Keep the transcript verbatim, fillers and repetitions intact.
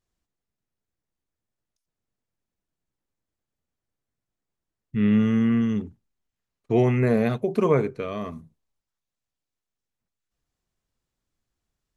음, 좋네. 꼭 들어봐야겠다.